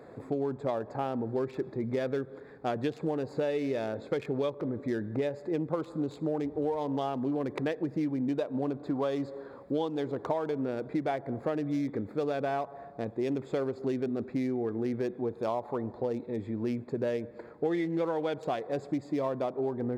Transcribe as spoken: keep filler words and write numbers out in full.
Forward to our time of worship together. I uh, just want to say a uh, special welcome if you're a guest in person this morning or online. We want to connect with you. We can do that in one of two ways. One, there's a card in the pew back in front of you. You can fill that out. At the end of service, leave it in the pew or leave it with the offering plate as you leave today. Or you can go to our website, s b c r dot org, and there's